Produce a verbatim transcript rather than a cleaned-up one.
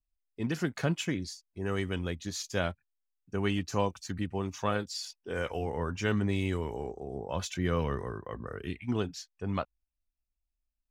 in different countries, you know, even like just uh, the way you talk to people in France uh, or, or Germany or, or Austria or, or, or England, Denmark.